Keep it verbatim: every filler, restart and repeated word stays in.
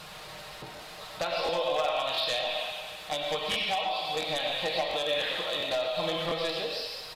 That's all what I want to share. And for T-House, we can catch up later in the coming processes.